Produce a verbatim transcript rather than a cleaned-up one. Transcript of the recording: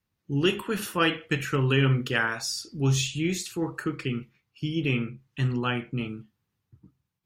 Liquefied petroleum gas was used for cooking, heating, and lighting.